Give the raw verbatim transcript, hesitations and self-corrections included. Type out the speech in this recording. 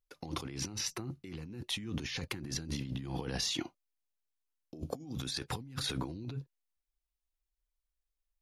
entre les instincts et la nature de chacun des individus en relation. Au cours de ces premières secondes,